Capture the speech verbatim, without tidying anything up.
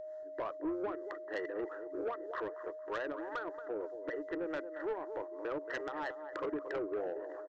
But one potato, one crust of bread, a mouthful of bacon, and a drop of milk, and I put it to war.